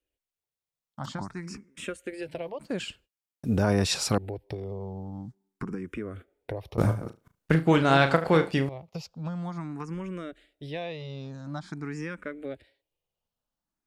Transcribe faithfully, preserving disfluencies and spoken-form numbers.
А сейчас ты, сейчас ты где-то работаешь? Да, я сейчас работаю, продаю пиво крафтовое. Прикольно, а какое пиво? То есть мы можем, возможно, я и наши друзья как бы